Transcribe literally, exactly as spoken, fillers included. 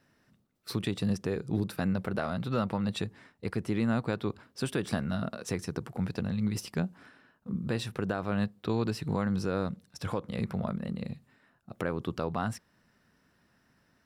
В случай, че не сте лудфен на предаването, да напомня, че Екатерина, която също е член на секцията по компютърна лингвистика, беше в предаването да си говорим за страхотния и, по мое мнение, превод от албански.